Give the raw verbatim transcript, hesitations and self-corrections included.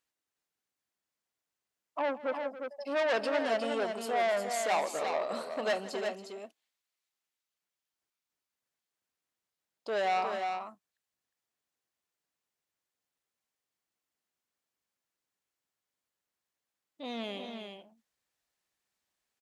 哦，不因为我这个年龄也不算小的了，我感觉。对啊，对啊。嗯。